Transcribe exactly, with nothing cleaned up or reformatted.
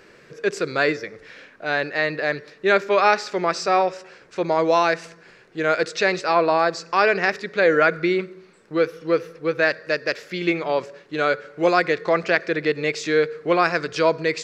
It's amazing. And, and, and, you know, for us, for myself, for my wife, you know, it's changed our lives. I don't have to play rugby with, with, with that, that, that feeling of, you know, will I get contracted again next year? Will I have a job next year?